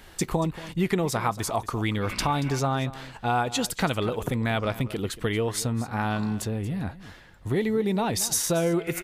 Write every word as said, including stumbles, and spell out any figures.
one. You can also have this Ocarina of Time design. Uh, just kind of a little thing there, but I think it looks pretty awesome, and uh, yeah, really, really nice. So it's